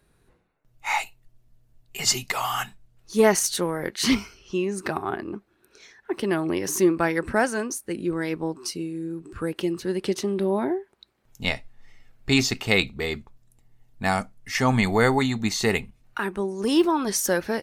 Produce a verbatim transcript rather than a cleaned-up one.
Hey, is he gone? Yes, George, he's gone. I can only assume by your presence that you were able to break in through the kitchen door? Yeah, piece of cake, babe. Now, show me, where will you be sitting? I believe on the sofa